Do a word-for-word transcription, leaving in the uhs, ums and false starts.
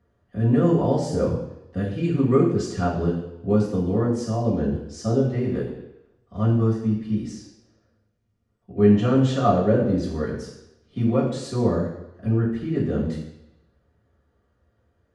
And know also that he who wrote this tablet was the Lord Solomon, son of David. On both be peace. When Janshah read these words, he wept sore and repeated them to